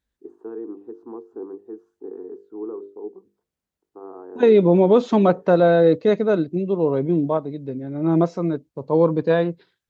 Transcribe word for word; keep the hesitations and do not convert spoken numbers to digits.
السالري من حيث مصر من حيث آه، السهولة والصعوبة. فيعني طيب هما بص هما التلا كده كده الاتنين دول قريبين من بعض جدا. يعني انا مثلا التطور بتاعي